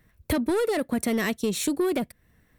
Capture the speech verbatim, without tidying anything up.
ta bodar Kwatano ake shigo da